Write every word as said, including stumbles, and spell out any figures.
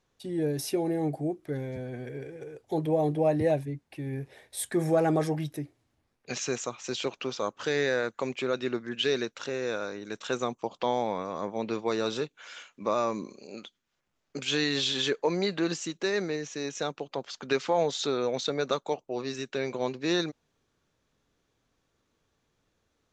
Si, heu, si on est en groupe, heu, on doit on doit aller avec, heu, ce que voit la majorité. C'est ça, c'est surtout ça. Après, euh, comme tu l'as dit, le budget, il est très, euh, il est très important euh, avant de voyager. Bah, J'ai, j'ai omis de le citer, mais c'est, c'est important parce que des fois, on se, on se met d'accord pour visiter une grande ville,